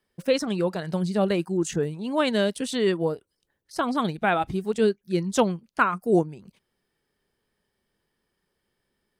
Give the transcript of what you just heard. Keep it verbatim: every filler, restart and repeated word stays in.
非常有感的东西叫类固醇，因为呢就是我上上礼拜吧皮肤就严重大过敏，